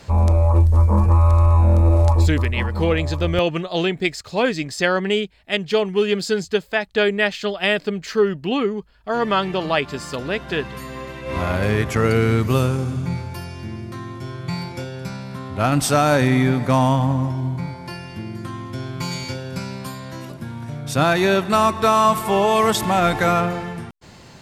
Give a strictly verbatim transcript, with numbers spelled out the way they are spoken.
Souvenir recordings of the Melbourne Olympics closing ceremony and John Williamson's de facto national anthem True Blue are among the latest selected. Hey, True Blue, don't say you've gone. Say you've knocked off for a smoker.